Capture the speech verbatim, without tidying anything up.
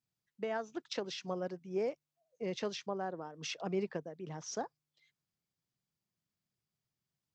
beyazlık çalışmaları diye e, çalışmalar varmış Amerika'da bilhassa.